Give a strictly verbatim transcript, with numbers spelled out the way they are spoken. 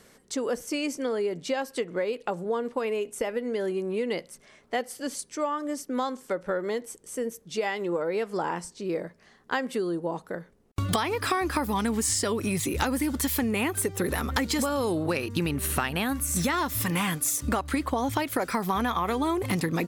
to a seasonally adjusted rate of one point eight seven million units. That's the strongest month for permits since January of last year. I'm Julie Walker. Buying a car in Carvana was so easy. I was able to finance it through them. I just... Whoa, wait, you mean finance? Yeah, finance. Got pre-qualified for a Carvana auto loan, entered my